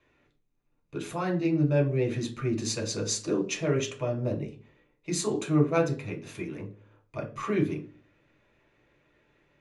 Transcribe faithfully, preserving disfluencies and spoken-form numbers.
But finding the memory of his predecessor still cherished by many, he sought to eradicate the feeling by proving